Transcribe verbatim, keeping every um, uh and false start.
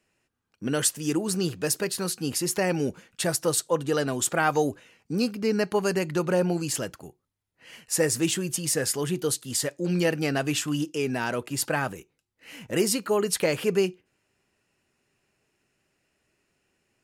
Množství různých bezpečnostních systémů, často s oddělenou správou, nikdy nepovede k dobrému výsledku. Se zvyšující se složitostí se úměrně navyšují i nároky správy. Riziko lidské chyby